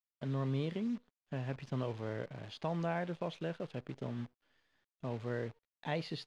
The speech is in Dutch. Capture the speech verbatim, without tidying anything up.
een normering? Uh, heb je het dan over uh, standaarden vastleggen? Of heb je het dan over eisen